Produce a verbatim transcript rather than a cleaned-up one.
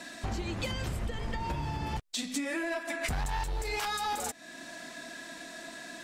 She used to know. She didn't have to cut me off.